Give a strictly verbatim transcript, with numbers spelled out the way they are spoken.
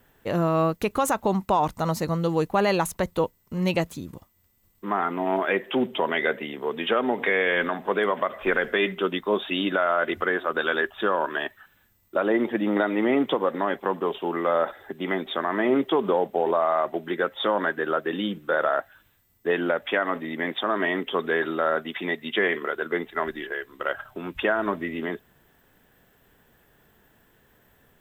Uh, che cosa comportano secondo voi? Qual è l'aspetto negativo? Ma no, è tutto negativo. Diciamo che non poteva partire peggio di così la ripresa delle lezioni. La lente di ingrandimento per noi è proprio sul dimensionamento. Dopo la pubblicazione della delibera del piano di dimensionamento del, di fine dicembre, del ventinove dicembre, un piano di dimensionamento